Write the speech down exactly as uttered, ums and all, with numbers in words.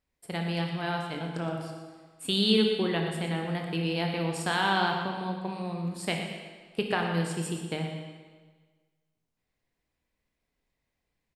Hacer amigas nuevas en otros círculos, no sé, en alguna actividad que vos hagas, cómo cómo, no sé, ¿qué cambios hiciste?